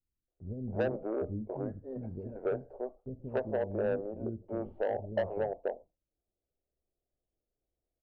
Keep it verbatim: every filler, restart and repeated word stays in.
vingt-deux rue Yves Sylvestre, soixante et un mille deux cents Argentan.